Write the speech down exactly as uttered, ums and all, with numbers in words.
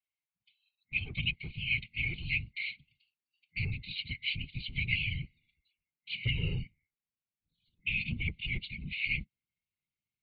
We are going to provide a link in the description of this video to the web page that we have.